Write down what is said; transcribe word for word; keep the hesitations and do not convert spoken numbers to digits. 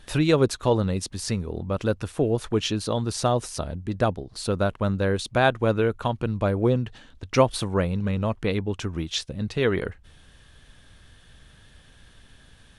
three of its colonnades be single, but let the fourth, which is on the south side, be double, so that when there is bad weather accompanied by wind, the drops of rain may not be able to reach the interior.